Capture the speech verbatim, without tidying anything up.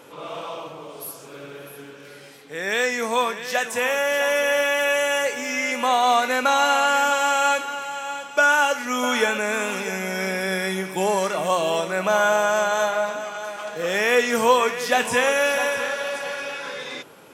ای حجت ایمان من بر روی می قرآن من، ای حجت